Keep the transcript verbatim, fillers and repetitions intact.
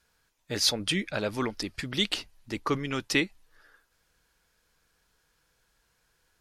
Elles sont dues à la volonté publique des communautés.